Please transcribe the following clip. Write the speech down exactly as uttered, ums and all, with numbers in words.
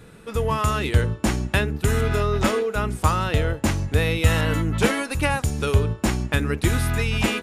Through the wire and through the load on fire, they enter the cathode and reduce the